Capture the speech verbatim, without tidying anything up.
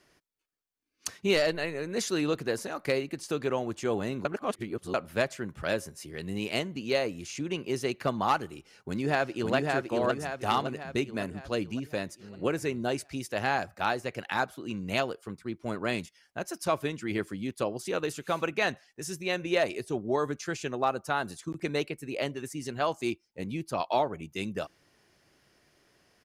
Yeah, and, and initially you look at that and say, okay, you could still get on with Joe Ingles. But of course, you're about veteran presence here. And in the N B A, shooting is a commodity. When you have electric you have, guards, have, dominant have, big men who play defense, what is a nice piece to have? Guys that can absolutely nail it from three-point range. That's a tough injury here for Utah. We'll see how they succumb. But again, this is the N B A. It's a war of attrition a lot of times. It's who can make it to the end of the season healthy, and Utah already dinged up.